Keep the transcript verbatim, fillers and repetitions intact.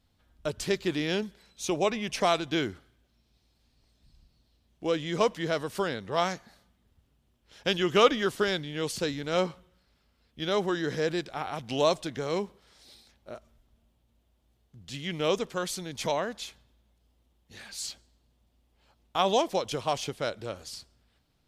a ticket in. So what do you try to do? Well, you hope you have a friend, right? And you'll go to your friend and you'll say, you know, you know where you're headed? I, I'd love to go. Uh, do you know the person in charge? Yes. I love what Jehoshaphat does.